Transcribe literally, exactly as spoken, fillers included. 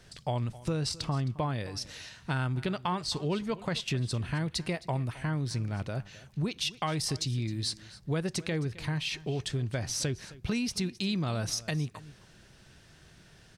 on first-time buyers. Um, we're going to answer all of your questions on how to get on the housing ladder, which I S A to use, whether to go with cash or to invest. So please do email us any